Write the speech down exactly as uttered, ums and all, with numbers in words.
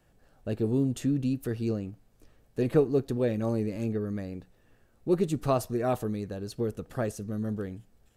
like a wound too deep for healing. Then Kote looked away, and only the anger remained. What could you possibly offer me that is worth the price of remembering?